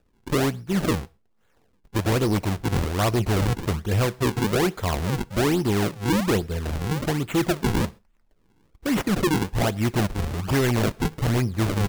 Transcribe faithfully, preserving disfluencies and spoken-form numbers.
Third vision. Together we consider a loving mission to help people of all colors build or rebuild their lives on the truth of vision. Please consider the part you can play during our upcoming vision